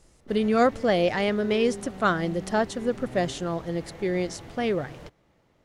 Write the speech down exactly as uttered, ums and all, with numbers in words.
But in your play, I am amazed to find the touch of the professional and experienced playwright.